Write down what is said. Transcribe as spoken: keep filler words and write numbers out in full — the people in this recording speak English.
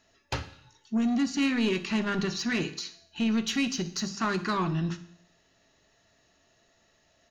When this area came under threat, he retreated to Saigon and